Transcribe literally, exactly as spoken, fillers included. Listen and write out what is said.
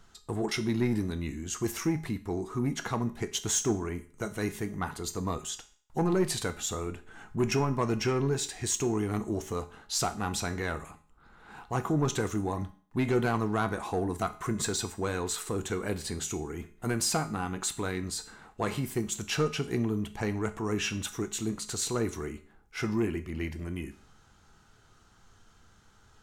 of what should be leading the news with three people who each come and pitch the story that they think matters the most. On the latest episode, we're joined by the journalist, historian and author Satnam Sanghera. Like almost everyone, we go down the rabbit hole of that Princess of Wales photo editing story, and then Satnam explains why he thinks the Church of England paying reparations for its links to slavery should really be leading the news.